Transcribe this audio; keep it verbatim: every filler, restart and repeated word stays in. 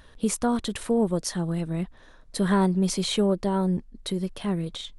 He started forwards, however, to hand Missus Shaw down to the carriage.